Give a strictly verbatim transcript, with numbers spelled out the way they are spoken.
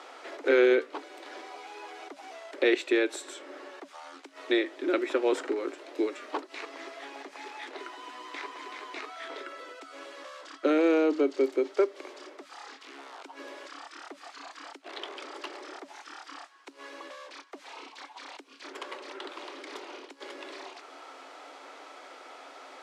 Äh. Echt jetzt? Ne, den habe ich da rausgeholt. Gut. Äh, bip, bip, bip, bip.